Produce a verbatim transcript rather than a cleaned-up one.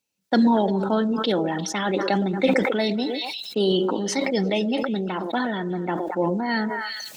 Tâm hồn thôi, như kiểu làm sao để cho mình tích cực lên ấy. Thì cuốn sách gần đây nhất mình đọc á là mình đọc cuốn, a